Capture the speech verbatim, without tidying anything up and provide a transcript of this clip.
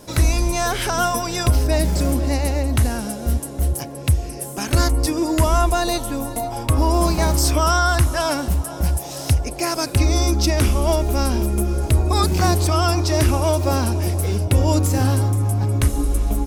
Jehovah, Jehovah,